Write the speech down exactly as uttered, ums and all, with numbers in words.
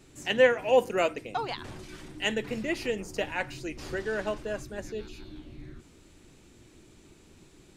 And they're all throughout the game. Oh, yeah. And the conditions to actually trigger a help desk message